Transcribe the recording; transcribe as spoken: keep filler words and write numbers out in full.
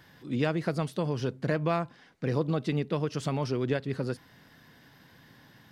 Ja vychádzam z toho, že treba pri hodnotení toho, čo sa môže udiať, vychádzať